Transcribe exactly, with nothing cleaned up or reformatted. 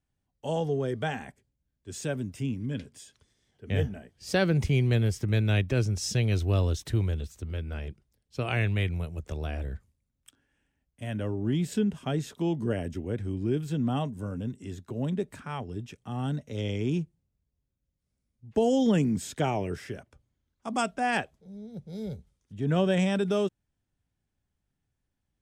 all the way back to seventeen minutes to yeah. midnight. seventeen minutes to midnight doesn't sing as well as two minutes to midnight. So Iron Maiden went with the latter. And a recent high school graduate who lives in Mount Vernon is going to college on a bowling scholarship. How about that? Mm-hmm. Did you know they handed those?